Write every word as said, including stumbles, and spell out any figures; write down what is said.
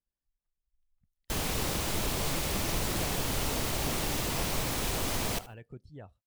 À la Cotillard.